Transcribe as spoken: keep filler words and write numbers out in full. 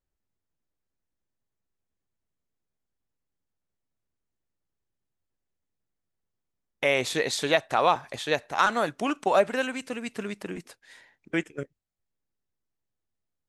Eso, eso ya estaba, eso ya está. Ah, no, el pulpo. Ah, es verdad, lo he visto, lo he visto, lo he visto, lo he visto. Lo he visto.